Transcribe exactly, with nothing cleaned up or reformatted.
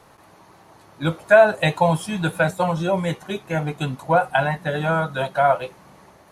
L'hôpital est conçu de façon géométrique avec une croix à l'intérieur d'un carré.